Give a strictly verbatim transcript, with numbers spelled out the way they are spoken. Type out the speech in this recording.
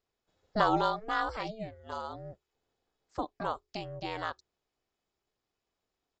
流浪貓喺元朗福樂徑嘅立